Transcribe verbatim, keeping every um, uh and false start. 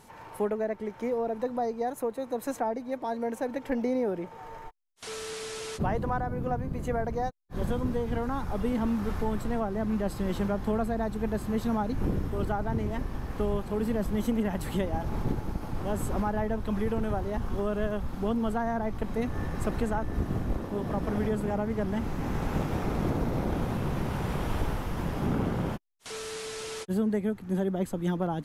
Photo वगैरह click की। और अभी तक बाइक यार सोचो तब से स्टार्ट ही किया पाँच मिनट से अभी तक ठंडी नहीं हो रही। भाई तुम्हारा बिल्कुल अभी पीछे बैठ गया। जैसे तुम देख रहे हो ना, अभी हम पहुंचने वाले हैं अपनी डेस्टिनेशन पर। अब थोड़ा सा रह चुका है डेस्टिनेशन हमारी, तो ज़्यादा नहीं है, तो थोड़ी सी डेस्टिनेशन ही रह चुकी है यार। बस हमारी राइड अब कंप्लीट होने वाली है और बहुत मज़ा आया राइड करते हैं सबके साथ, तो प्रॉपर वीडियोस वगैरह भी करना है। जैसे तुम देख रहे हो कितनी सारी बाइक्स अब यहाँ पर आ